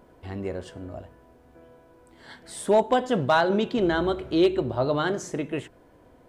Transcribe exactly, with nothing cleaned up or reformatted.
ध्यान दिएर सुन्नु होला। स्वपच वाल्मीकि नामक एक भगवान श्री कृष्ण